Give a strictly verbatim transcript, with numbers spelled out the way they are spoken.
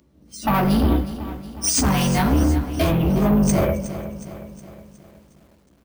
Fali, Saina, and Ramzan.